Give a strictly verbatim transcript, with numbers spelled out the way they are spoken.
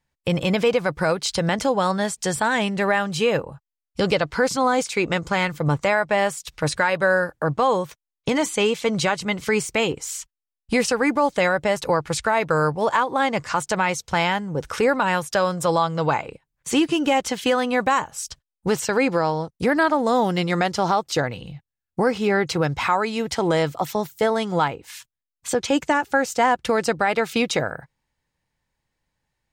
an innovative approach to mental wellness designed around you. You'll get a personalized treatment plan from a therapist, prescriber, or both in a safe and judgment-free space. Your Cerebral therapist or prescriber will outline a customized plan with clear milestones along the way, so you can get to feeling your best. With Cerebral, you're not alone in your mental health journey. We're here to empower you to live a fulfilling life. So take that first step towards a brighter future.